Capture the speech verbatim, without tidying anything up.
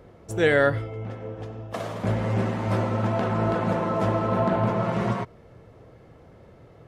It's there.